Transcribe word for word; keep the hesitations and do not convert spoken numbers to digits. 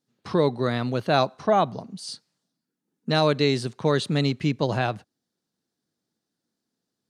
program without problems. Nowadays, of course, many people have